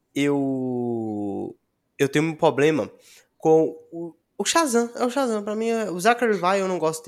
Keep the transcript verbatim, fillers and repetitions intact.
eu, eu tenho um problema com o, o Shazam. É o Shazam. Pra mim, o Zachary Levi eu não gosto